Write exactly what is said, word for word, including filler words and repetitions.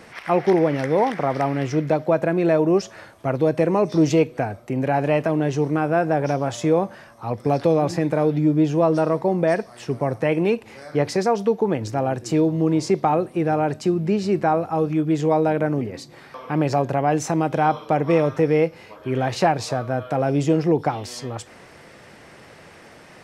El curt guanyador rebrà un ajut de quatre mil euros per dur a terme el projecte. Tindrà dret a una jornada de gravació al plató del Centre Audiovisual de Roca Humbert, suport tècnic i accés als documents de l'Arxiu Municipal i de l'Arxiu Digital Audiovisual de Granollers. A més, el treball s'emetrà per B O T V i la xarxa de televisions locals.